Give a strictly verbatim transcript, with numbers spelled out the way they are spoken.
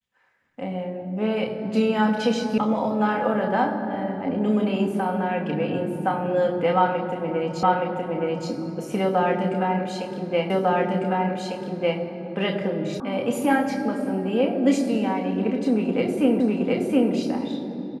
Eee, ve dünya çeşit ama onlar orada, eee, hani, numune insanlar gibi insanlığı devam ettirmeleri için devam ettirmeleri için silolarda güvenli bir şekilde silolarda güvenli bir şekilde bırakılmış. Eee, isyan çıkmasın diye dış dünyayla ilgili bütün bilgileri sil bilgileri silmişler.